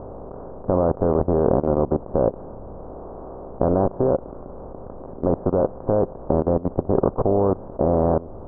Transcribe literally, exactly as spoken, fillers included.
come back over here, and then it'll be checked. And that's it. Make sure that's checked, and then you can hit record, and